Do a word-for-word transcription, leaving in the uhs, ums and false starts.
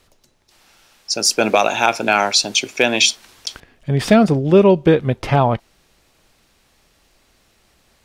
So it's been about a half an hour since you're finished. And he sounds a little bit metallic.